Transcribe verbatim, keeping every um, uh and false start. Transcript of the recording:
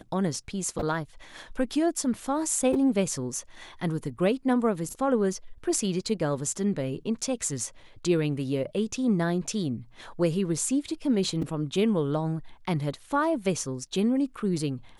honest, peaceful life, procured some fast-sailing vessels, and with a great number of his followers proceeded to Galveston Bay in Texas during the year eighteen nineteen, where he received a commission from General Long and had five vessels generally cruising